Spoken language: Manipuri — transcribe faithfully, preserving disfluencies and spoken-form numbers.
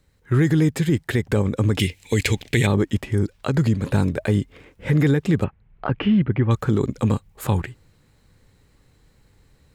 ꯔꯦꯒꯨꯂꯦꯇꯔꯤ ꯀ꯭ꯔꯦꯛꯗꯥꯎꯟ ꯑꯃꯒꯤ ꯑꯣꯏꯊꯣꯛꯄ ꯌꯥꯕ ꯏꯊꯤꯜ ꯑꯗꯨꯒꯤ ꯃꯇꯥꯡꯗ ꯑꯩ ꯍꯦꯟꯒꯠꯂꯛꯂꯤꯕ ꯑꯀꯤꯕꯒꯤ ꯋꯥꯈꯜꯂꯣꯟ ꯑꯃ ꯐꯥꯎꯔꯤ꯫